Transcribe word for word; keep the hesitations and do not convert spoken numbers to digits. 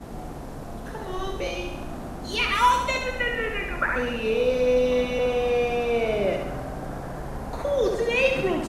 Come on, babe. Yeah. Oh, no, no, no, no, no. Come on. Yeah. Cool. It's in April.